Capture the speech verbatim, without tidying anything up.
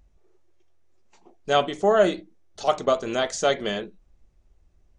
Now, before I talk about the next segment,